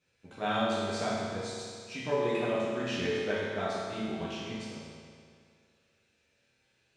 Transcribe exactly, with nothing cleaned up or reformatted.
The clowns or the satirist, she probably cannot appreciate the better class of people when she meets them.